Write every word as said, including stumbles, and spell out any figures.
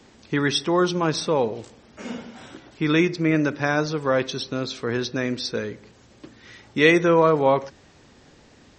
He restores my soul. He leads me in the paths of righteousness for his name's sake. Yea, though I walk